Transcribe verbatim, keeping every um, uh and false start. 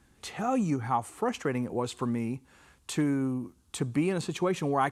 tell you how frustrating it was for me to, to be in a situation where I